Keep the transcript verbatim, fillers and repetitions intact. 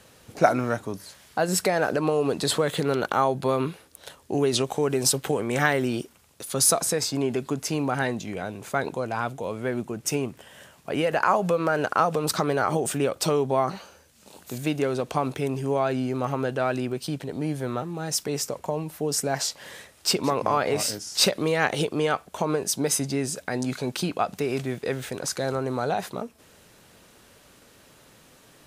Platinum Records? I was just going at the moment, just working on an album, always recording, supporting me highly. For success, you need a good team behind you, and thank God I have got a very good team. But yeah, the album, man, the album's coming out hopefully October. The videos are pumping. Who Are You, Muhammad Ali. We're keeping it moving, man. myspace.com forward slash Chipmunk Artist. Check me out, hit me up, comments, messages, and you can keep updated with everything that's going on in my life, man.